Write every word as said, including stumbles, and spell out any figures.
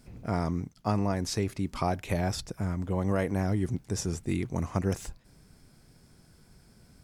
um, online safety podcast um, going right now. You've, this is the one hundredth